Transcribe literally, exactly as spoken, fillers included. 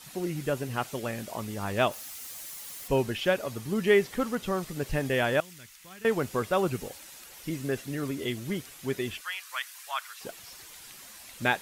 Hopefully he doesn't have to land on the I L. Bo Bichette of the Blue Jays could return from the ten-day I L next Friday when first eligible. He's missed nearly a week with a strained right quadriceps. Matt